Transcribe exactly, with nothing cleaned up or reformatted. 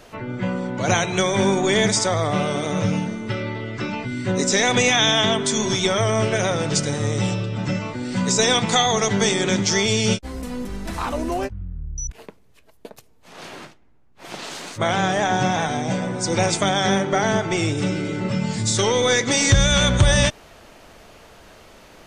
but I know where to start. They tell me I'm too young to understand. They say I'm caught up in a dream. I don't know it. My eyes, so that's fine by me. So wake me up when